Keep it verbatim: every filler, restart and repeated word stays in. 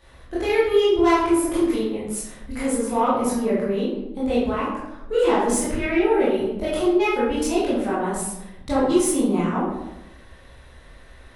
But their being black is a convenience, because as long as we are green and they black, we have a superiority that can never be taken from us. Don't you see now?